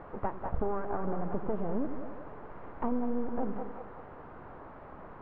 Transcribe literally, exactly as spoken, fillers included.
that core element of decisions. And uh,